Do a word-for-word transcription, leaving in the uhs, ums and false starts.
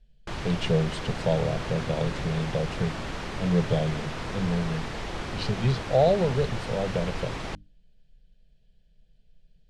They chose to follow after idolatry and adultery and rebellion and murmuring. You see, these all were written for our benefit.